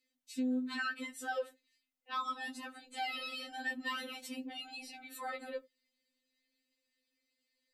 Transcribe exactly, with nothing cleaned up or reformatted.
Two packets of Element every day, and then at night I take magnesium before I go to